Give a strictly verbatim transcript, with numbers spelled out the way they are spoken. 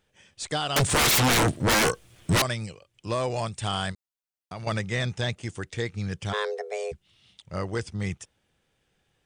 Scott, unfortunately, we're running low on time. I want to again thank you for taking the time to be uh, with me.